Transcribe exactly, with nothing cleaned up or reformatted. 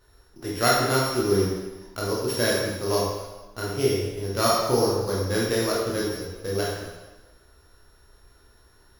They dragged him out of the room and up the stairs into the loft, and here, in a dark corner where no daylight could enter, they left him.